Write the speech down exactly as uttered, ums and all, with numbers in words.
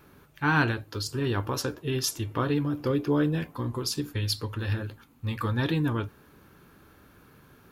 Hääletus leiab aset Eesti parima toiduaine konkursi Facebook lehel ning on erinevalt